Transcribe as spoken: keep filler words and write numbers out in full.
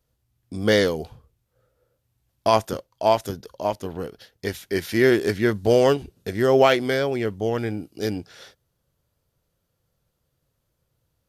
male off the off the off the rip. If if you're if you're born if you're a white male when you're born in in